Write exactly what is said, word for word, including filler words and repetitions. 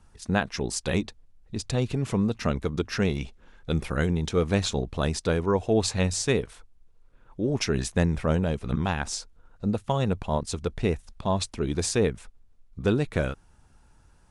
Its natural state is taken from the trunk of the tree and thrown into a vessel placed over a horsehair sieve. Water is then thrown over the mass, and the finer parts of the pith pass through the sieve. The liquor